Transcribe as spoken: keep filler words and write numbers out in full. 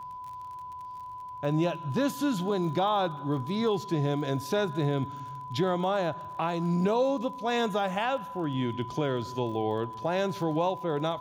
And yet this is when God reveals to him and says to him, Jeremiah, I know the plans I have for you, declares the Lord, plans for welfare, not